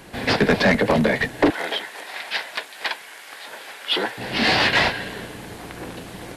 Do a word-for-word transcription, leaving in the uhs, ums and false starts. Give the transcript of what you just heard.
Let's get that tank up on deck. Gotcha. Sir?